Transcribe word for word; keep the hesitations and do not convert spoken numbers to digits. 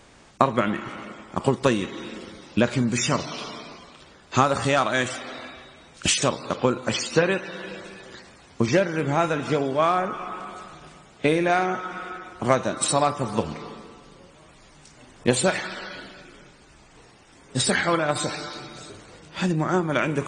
أربعمائة. أقول طيب لكن بشرط، هذا خيار إيش؟ الشرط. أقول أشترط أجرب هذا الجوال إلى غدا صلاة الظهر، يصح؟ يصح ولا يصح؟ هذه معاملة عندك